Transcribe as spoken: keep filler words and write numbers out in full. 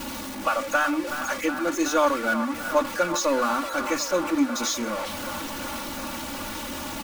Per tant, aquest mateix òrgan pot cancel·lar aquesta autorització.